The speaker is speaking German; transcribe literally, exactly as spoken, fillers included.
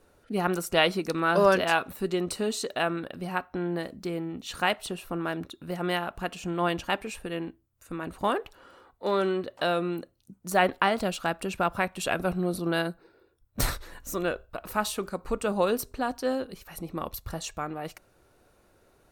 Wir haben das Gleiche gemacht. Und ja, für den Tisch, ähm, wir hatten den Schreibtisch von meinem, wir haben ja praktisch einen neuen Schreibtisch für den, für meinen Freund. Und ähm, sein alter Schreibtisch war praktisch einfach nur so eine, so eine fast schon kaputte Holzplatte. Ich weiß nicht mal, ob es Pressspan war. Ich